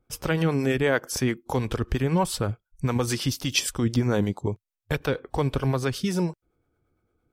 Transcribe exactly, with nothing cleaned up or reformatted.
Распространенные реакции контрпереноса на мазохистическую динамику – это контрмазохизм,